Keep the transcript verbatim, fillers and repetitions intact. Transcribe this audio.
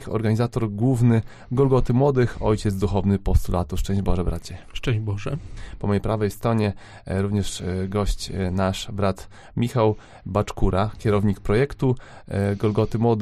organizator główny Golgoty Młodych, ojciec duchowny postulatu. Szczęść Boże, bracie. Szczęść Boże. Po mojej prawej stronie również gość nasz brat Michał Baczkura, kierownik projektu Golgoty Młodych.